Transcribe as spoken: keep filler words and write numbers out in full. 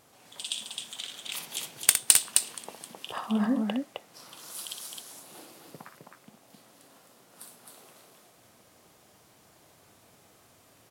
part,